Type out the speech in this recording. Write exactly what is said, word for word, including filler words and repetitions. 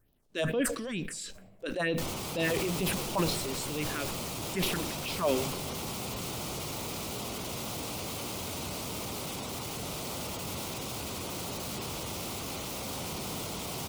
they're both Greeks, but they're they're in different policies, so they have different control.